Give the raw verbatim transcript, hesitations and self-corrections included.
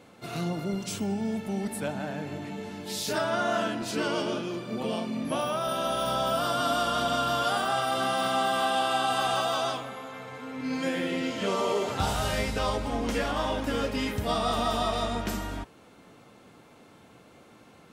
好无处不在，闪着光芒。没有爱到不了的地方。